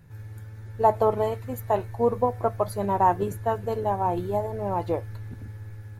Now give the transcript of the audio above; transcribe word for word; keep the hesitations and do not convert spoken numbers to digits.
La torre de cristal curvo proporcionará vistas de la bahía de Nueva York.